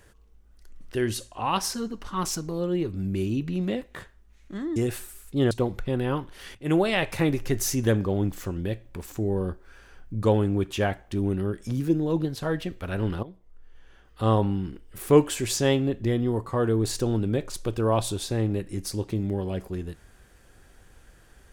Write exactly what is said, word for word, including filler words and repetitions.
There's also the possibility of maybe Mick, mm. if, you know, don't pan out. In a way, I kind of could see them going for Mick before going with Jack Doohan or even Logan Sargent, but I don't know. Um, folks are saying that Daniel Ricciardo is still in the mix, but they're also saying that it's looking more likely that